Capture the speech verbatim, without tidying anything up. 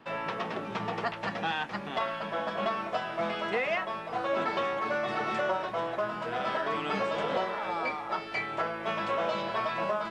Jaya?